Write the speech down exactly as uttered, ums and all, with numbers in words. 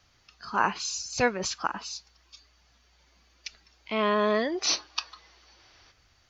class, service class. And